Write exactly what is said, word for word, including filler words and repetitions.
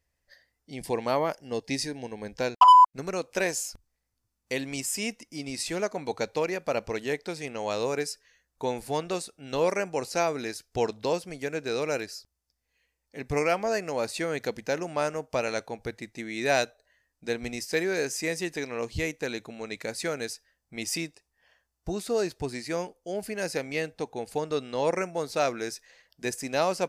informaba Noticias Monumental. Número tres. El MISID inició la convocatoria para proyectos innovadores con fondos no reembolsables por dos millones de dólares. El Programa de Innovación y Capital Humano para la Competitividad del Ministerio de Ciencia y Tecnología y Telecomunicaciones, MISIT, puso a disposición un financiamiento con fondos no reembolsables destinados a